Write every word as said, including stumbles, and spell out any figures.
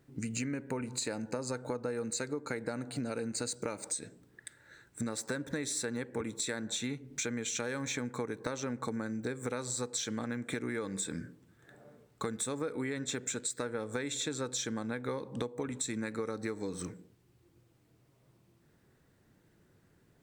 Widzimy policjanta zakładającego kajdanki na ręce sprawcy. W następnej scenie policjanci przemieszczają się korytarzem komendy wraz z zatrzymanym kierującym. Końcowe ujęcie przedstawia wejście zatrzymanego do policyjnego radiowozu.